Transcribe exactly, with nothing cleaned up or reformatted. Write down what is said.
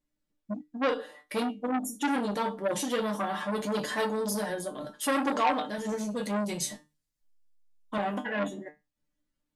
不会给你工资，就是你到博士阶段好像还会给你开工资还是怎么的，虽然不高嘛，但是就是会给你点钱，好像大概是这样。